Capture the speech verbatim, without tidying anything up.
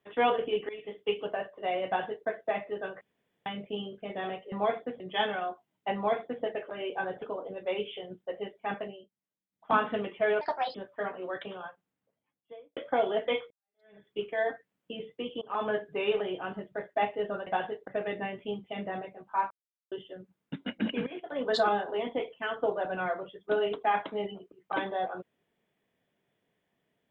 I'm thrilled that he agreed to speak with us today about his perspectives on COVID nineteen pandemic and more specific in general, and more specifically on the technical innovations that his company, Quantum Materials Corporation, is currently working on. Jay is a prolific speaker. He's speaking almost daily on his perspectives on about his COVID nineteen pandemic and possible solutions. He recently was on an Atlantic Council webinar, which is really fascinating if you find that on